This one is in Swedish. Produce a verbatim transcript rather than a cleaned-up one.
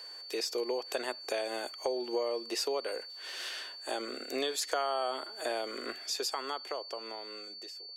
Och låten hette Old World Disorder. Um, nu ska um, Susanna prata om någon disorder.